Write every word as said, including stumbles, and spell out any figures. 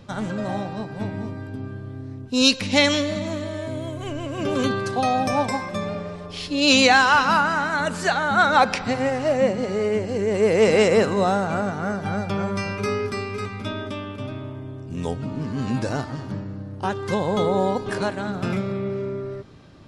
いけんと冷や酒は飲んだ後から